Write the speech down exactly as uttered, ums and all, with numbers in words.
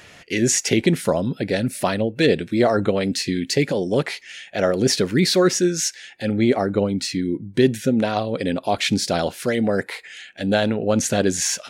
is taken from, again, Final Bid. We are going to take a look at our list of resources, and we are going to bid them now in an auction-style framework. And then once that is